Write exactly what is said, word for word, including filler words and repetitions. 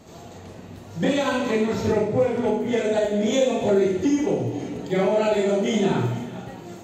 Vean que nuestro pueblo pierda el miedo colectivo que ahora le domina.